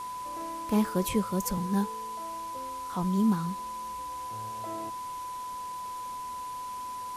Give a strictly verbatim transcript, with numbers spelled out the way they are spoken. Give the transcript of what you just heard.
该何去何从呢？好迷茫。